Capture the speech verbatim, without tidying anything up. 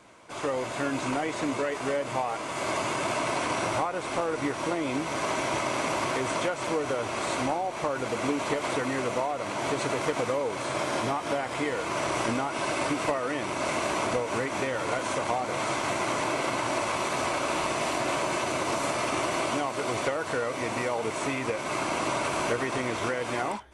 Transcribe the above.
Throw turns nice and bright red hot. The hottest part of your flame is just where the small part of the blue tips are near the bottom, just at the tip of those, not back here, and not too far in, about right there. That's the hottest. Now if it was darker out, you'd be able to see that everything is red now.